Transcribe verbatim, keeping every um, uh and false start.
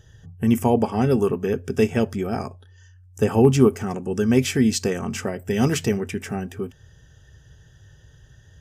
and you fall behind a little bit, but they help you out. They hold you accountable. They make sure you stay on track. They understand what you're trying to achieve.